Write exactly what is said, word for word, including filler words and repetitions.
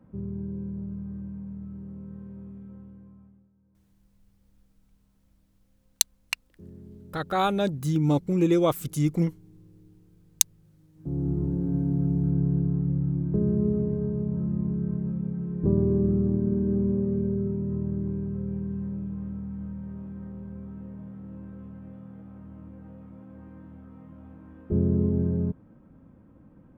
Kaka na di makun lele wa fiti kun.